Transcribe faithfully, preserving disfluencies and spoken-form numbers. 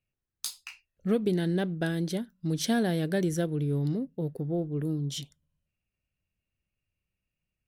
Robinah Nabbanja mukyala ayagaliza buli omu okuba obulungi.